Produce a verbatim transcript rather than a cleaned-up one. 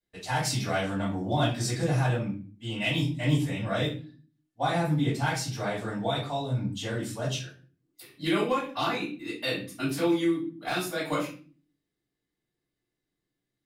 the taxi driver, number one, because they could have had him being any anything, right? Why have him be a taxi driver, and why call him Jerry Fletcher? You know what? I, until you asked that question,